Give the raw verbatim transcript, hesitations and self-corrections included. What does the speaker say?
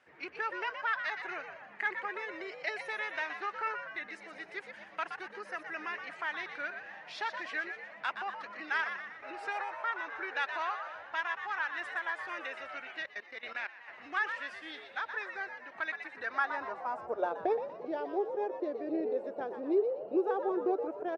Ils ne peuvent même pas être cantonnés ni insérés dans aucun des dispositifs parce que tout simplement, il fallait que chaque jeune apporte une arme. Nous ne serons pas non plus d'accord par rapport à l'installation des autorités intérimaires. Moi, je suis la présidente du collectif des Maliens de France pour la paix. Il y a mon frère qui est venu des États-Unis. Nous avons d'autres frères